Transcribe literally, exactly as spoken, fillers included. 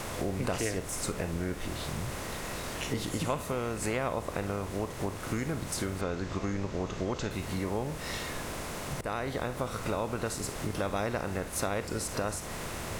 um okay. das jetzt zu ermöglichen. Ich, ich hoffe sehr auf eine rot-rot-grüne bzw. grün-rot-rote Regierung, da ich einfach glaube, dass es mittlerweile an der Zeit ist, dass